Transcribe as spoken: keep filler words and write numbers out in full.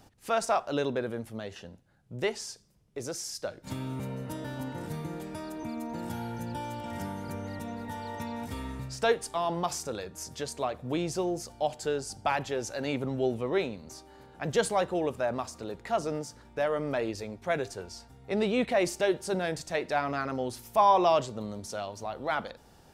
First up, a little bit of information. This is a stoat. Stoats are mustelids, just like weasels, otters, badgers, and even wolverines. And just like all of their mustelid cousins, they're amazing predators. In the U K, stoats are known to take down animals far larger than themselves, like rabbit.